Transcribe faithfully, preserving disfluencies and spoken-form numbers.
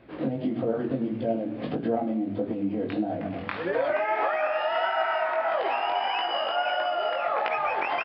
Thank you for everything you've done and for drumming and for being here tonight.